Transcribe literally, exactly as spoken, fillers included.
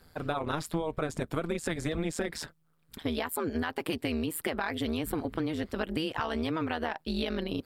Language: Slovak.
dal na stôl presne tvrdý sex, jemný sex? Ja som na takej tej miske váh, že nie som úplne že tvrdý, ale nemám rada jemný.